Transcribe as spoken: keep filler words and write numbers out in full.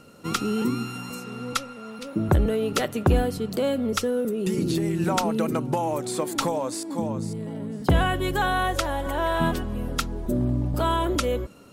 I know you got the girl, she dead Missouri. D J Lord on the boards, of course, course. Just because I love you, come dip.